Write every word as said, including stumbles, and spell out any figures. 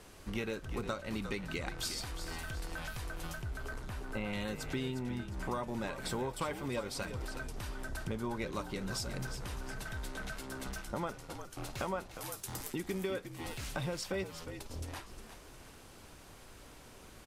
get it without any big gaps. And it's being problematic. So we'll try from the other side. Maybe we'll get lucky on this side. Come on. Come on. You can do it. I have faith.